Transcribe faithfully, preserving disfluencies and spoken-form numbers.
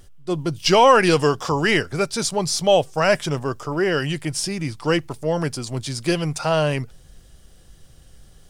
the majority of her career, because that's just one small fraction of her career. You can see these great performances when she's given time